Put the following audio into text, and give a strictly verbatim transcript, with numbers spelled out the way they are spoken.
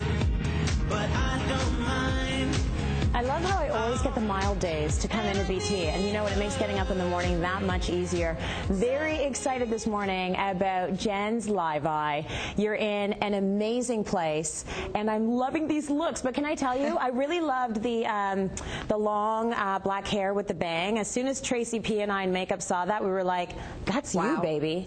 but I don't mind. I love how I always get the mild days to come into B T, and you know what, it makes getting up in the morning that much easier. Very excited this morning about Jen's Live Eye. You're in an amazing place, and I'm loving these looks, but can I tell you, I really loved the um, the long uh, black hair with the bang. As soon as Tracy P and I in makeup saw that, we were like, that's wow. you, baby.